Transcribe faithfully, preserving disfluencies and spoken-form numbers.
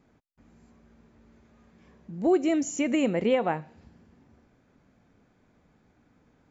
будем седым ревва